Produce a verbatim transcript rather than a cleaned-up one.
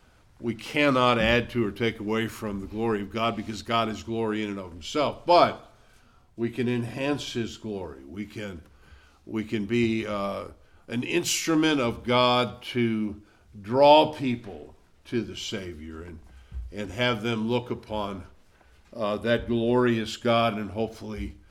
we cannot add to or take away from the glory of God, because God is glory in and of himself. But we can enhance his glory. We can, we can be uh, an instrument of God to draw people to the Savior and, and have them look upon uh, that glorious God and hopefully